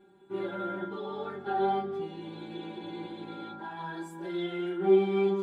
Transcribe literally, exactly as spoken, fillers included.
Dear Lord, the King, as they reach